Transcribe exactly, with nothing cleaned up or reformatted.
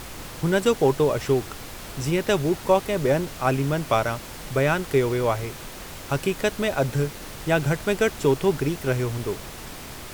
हुन जो पोटो अशोक, जीअं त वुडकॉक ऐं ॿियनि आलिमनि पारां बयानु कयो वियो आहे, हक़ीक़त में अधु या घटि में घटि चोथों ग्रीक रहियो हूंदो।